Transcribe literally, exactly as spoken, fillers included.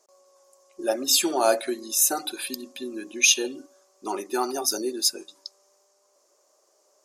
La mission a accueilli sainte Philippine Duchesne dans les dernières années de sa vie.